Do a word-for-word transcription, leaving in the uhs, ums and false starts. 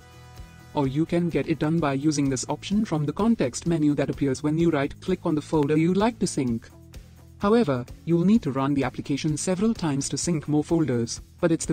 Or you can get it done by using this option from the context menu that appears when you right-click on the folder you'd like to sync. However, you'll need to run the application several times to sync more folders, but it's the